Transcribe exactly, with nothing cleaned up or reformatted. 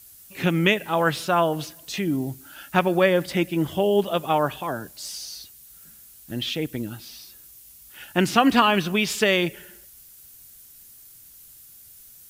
commit ourselves to have a way of taking hold of our hearts and shaping us. And sometimes we say,